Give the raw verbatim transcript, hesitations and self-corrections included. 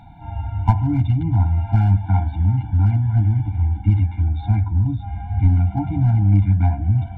Operating on five thousand nine hundred eighty-two cycles in the forty-nine meter band,